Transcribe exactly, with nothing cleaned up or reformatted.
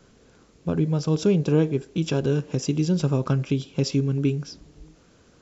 but we must also interact with each other as citizens of our country as human beings